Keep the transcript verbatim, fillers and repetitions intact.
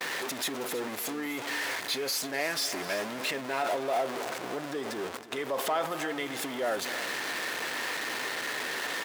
fifty-two to thirty-three, just nasty, man. You cannot allow. What did they do? Gave up five hundred eighty-three yards.